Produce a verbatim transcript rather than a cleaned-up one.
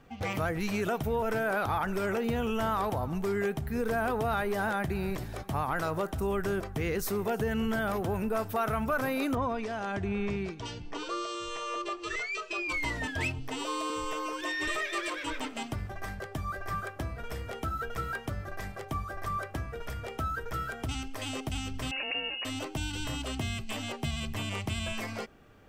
வழியில போற ஆண்களை எல்லாம் வம்பிழுக்கிற வாயாடி ஆணவத்தோடு பேசுவதென்ன உங்க பரம்பரை நோயாடி